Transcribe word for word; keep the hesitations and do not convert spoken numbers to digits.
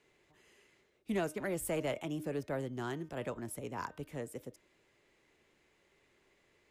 You know, I was getting ready to say that any photo is better than none, but I don't want to say that because if it's